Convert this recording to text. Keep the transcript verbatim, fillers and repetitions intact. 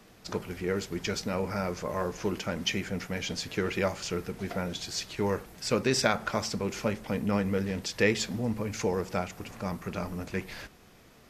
couple of years. We just now have our full-time Chief Information Security Officer that we've managed to secure. So this app cost about five point nine million to date, and one point four of that would have gone predominantly